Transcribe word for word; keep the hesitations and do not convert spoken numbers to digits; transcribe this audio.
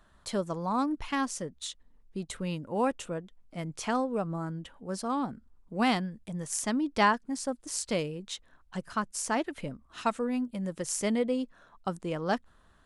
till the long passage between Ortrud and Telramund was on, when, in the semi-darkness of the stage, I caught sight of him hovering in the vicinity of the elect